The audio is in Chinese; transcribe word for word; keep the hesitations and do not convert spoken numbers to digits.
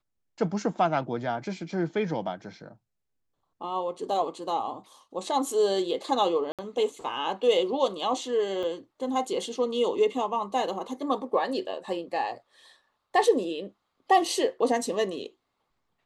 这不是发达国家，这是这是非洲吧？这是。啊，我知道，我知道，我上次也看到有人被罚。对，如果你要是跟他解释说你有月票忘带的话，他根本不管你的，他应该。但是你，但是我想请问你，